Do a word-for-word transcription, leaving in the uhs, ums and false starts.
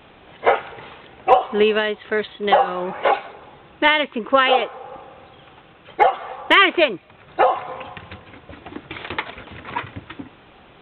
Levi's first snow. Madison, quiet. Madison!